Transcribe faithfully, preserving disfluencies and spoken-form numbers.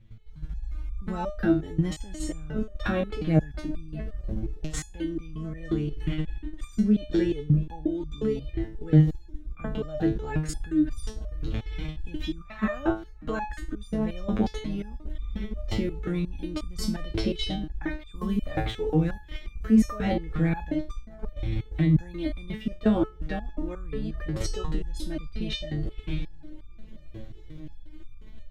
Welcome. In this is uh, time together to be spending really sweetly and boldly with our beloved black spruce. If you have black spruce available to you to bring into this meditation, actually the actual oil, please go ahead and grab it and bring it. And if you don't, don't worry, you can still do this meditation